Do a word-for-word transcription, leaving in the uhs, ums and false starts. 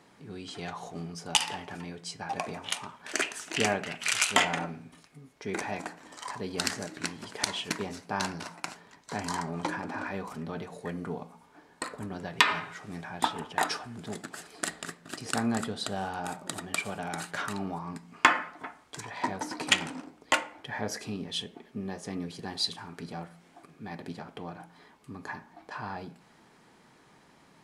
有一些红色，但是它没有其他的变化。第二个是 J Pack， 它的颜色比一开始变淡了，但是呢，我们看它还有很多的浑浊，浑浊在里面，说明它是这纯度。第三个就是我们说的康王，就是 Healthskin， 这 Healthskin 也是那在纽西兰市场比较卖的比较多的。我们看它